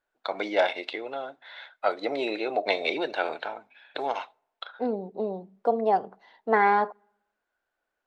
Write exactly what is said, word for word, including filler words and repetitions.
Còn bây giờ thì, kiểu, nó, ừ, giống như, kiểu, một ngày nghỉ bình thường thôi, đúng hông? Ừm, ừm, công nhận. Mà